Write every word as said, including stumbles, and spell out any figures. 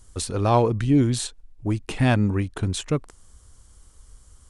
allow abuse, we can reconstruct.